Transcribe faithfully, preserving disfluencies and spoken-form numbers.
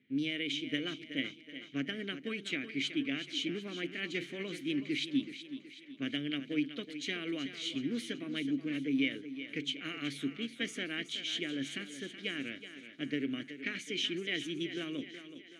miere și de lapte. Va da înapoi ce a câștigat și nu va mai trage folos din câștig. Va da înapoi tot ce a luat și nu se va mai bucura de el, căci a asuprit pe săraci și a lăsat să piară. A dărâmat case și nu le-a zidit la loc.